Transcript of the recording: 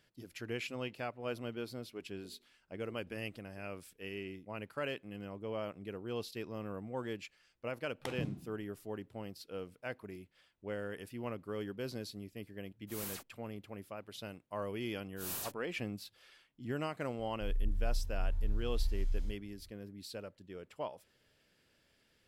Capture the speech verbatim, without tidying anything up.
have traditionally capitalized my business, which is I go to my bank and I have a line of credit and then I'll go out and get a real estate loan or a mortgage, but I've got to put in thirty or forty points of equity, where if you want to grow your business and you think you're going to be doing a twenty, twenty-five percent R O E on your operations, you're not going to want to invest that in real estate that maybe is going to be set up to do at twelve.